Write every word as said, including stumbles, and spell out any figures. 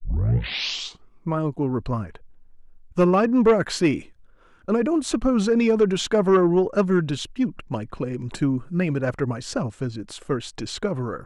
My uncle replied. The Leidenbrock Sea, and I don't suppose any other discoverer will ever dispute my claim to name it after myself as its first discoverer.